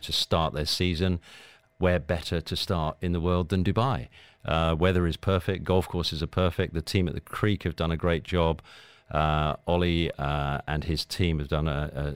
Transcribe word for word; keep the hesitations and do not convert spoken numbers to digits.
to start their season. Where better to start in the world than Dubai? Uh, weather is perfect, golf courses are perfect. The team at the Creek have done a great job. Uh, Ollie uh, and his team have done a,